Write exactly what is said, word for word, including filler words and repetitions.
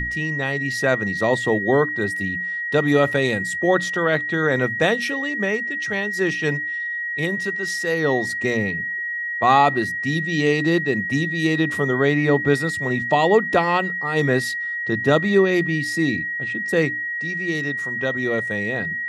nineteen ninety-seven. He's also worked as the W F A N sports director and eventually made the transition into the sales game. Bob has deviated and deviated from the radio business when he followed Don Imus to W A B C. I should say deviated from W F A N.